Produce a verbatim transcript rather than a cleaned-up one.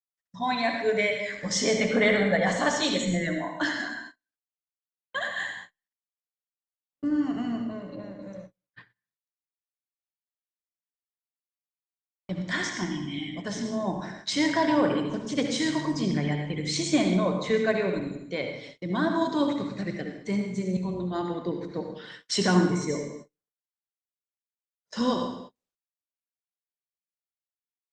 翻訳で教えてくれるんだ。優しいですね、でも。うんうんうんうんうん。でも確かにね、私も中華料理、こっちで中国人がやってる四川の中華料理に行って、で、麻婆豆腐とか食べたら全然日本の麻婆豆腐と違うんですよ。そう。